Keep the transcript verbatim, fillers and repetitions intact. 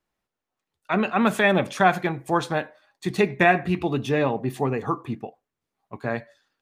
I'm, I'm a fan of traffic enforcement to take bad people to jail before they hurt people. Okay.